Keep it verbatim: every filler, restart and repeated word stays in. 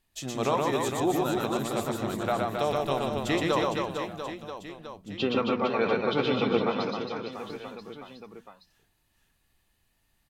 Mrowiec główny ekonomista Kram. To, to, dzień dobry. Dzień dobry panie redaktorze, dzień dobry państwu.